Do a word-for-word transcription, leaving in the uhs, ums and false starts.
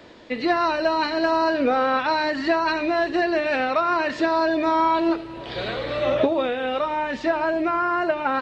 رجال أهل المعزة مثل راس المال وراس المال